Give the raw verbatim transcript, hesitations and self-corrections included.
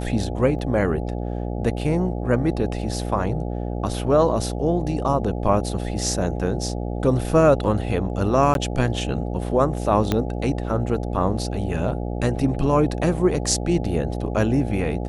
his great merit, the king remitted his fine, as well as all the other parts of his sentence, conferred on him a large pension of one thousand eight hundred pounds a year, and employed every expedient to alleviate